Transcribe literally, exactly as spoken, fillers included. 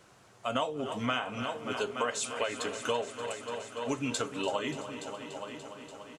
An old man with a breastplate of gold wouldn't have lied.